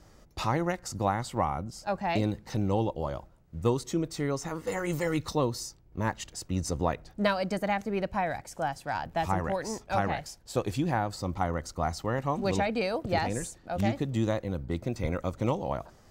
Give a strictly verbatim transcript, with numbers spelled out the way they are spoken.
Pyrex glass rods okay. in canola oil. Those two materials have very, very close matched speeds of light. Now, it, does it have to be the Pyrex glass rod? That's Pyrex, important? Okay. Pyrex. So if you have some Pyrex glassware at home, which I do, yes. Okay. You could do that in a big container of canola oil.